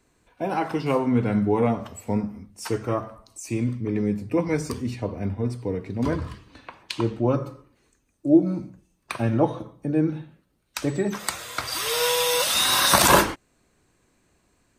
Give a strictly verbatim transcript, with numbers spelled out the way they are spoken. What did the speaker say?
Ein Akkuschrauber mit einem Bohrer von ca. zehn Millimeter Durchmesser. Ich habe einen Holzbohrer genommen. Ihr bohrt oben ein Loch in den Deckel.